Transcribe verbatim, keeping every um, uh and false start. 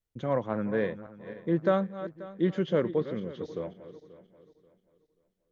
신청하러 가는데 일단 일 초 차이로 버스를 놓쳤어.